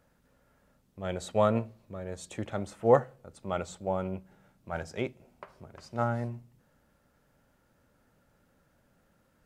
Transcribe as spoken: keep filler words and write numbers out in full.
Minus one minus two times four, that's minus one minus eight, minus nine.